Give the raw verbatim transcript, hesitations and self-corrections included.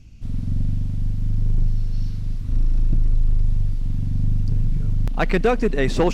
I conducted a social